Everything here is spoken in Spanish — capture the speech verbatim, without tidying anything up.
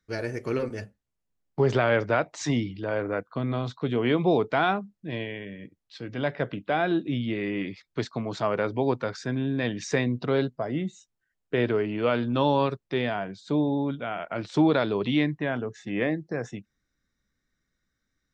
lugares de Colombia. Pues la verdad, sí, la verdad conozco. Yo vivo en Bogotá, eh, soy de la capital y eh, pues como sabrás, Bogotá es en el centro del país, pero he ido al norte, al sur, a- al sur, al oriente, al occidente, así